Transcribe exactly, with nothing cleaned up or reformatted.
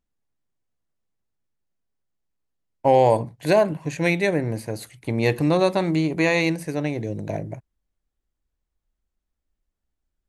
Oo, güzel. Hoşuma gidiyor benim mesela Squid Game. Yakında zaten bir, bir ay yeni sezona geliyordu galiba.